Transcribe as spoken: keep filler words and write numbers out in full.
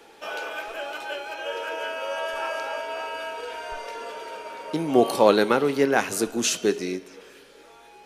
این مکالمه رو یه لحظه گوش بدید.